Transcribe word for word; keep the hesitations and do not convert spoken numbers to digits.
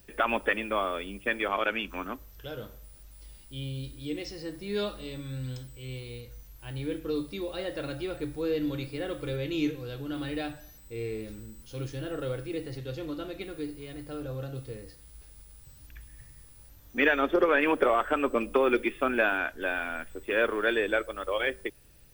estamos teniendo incendios ahora mismo, ¿no? Claro. Y, y en ese sentido, eh, eh, a nivel productivo, ¿hay alternativas que pueden morigerar o prevenir o de alguna manera eh, solucionar o revertir esta situación? Contame qué es lo que han estado elaborando ustedes. Mira, nosotros venimos trabajando con todo lo que son la, las sociedades rurales del Arco Noroeste,